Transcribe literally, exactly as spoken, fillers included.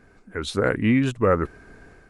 as that used by the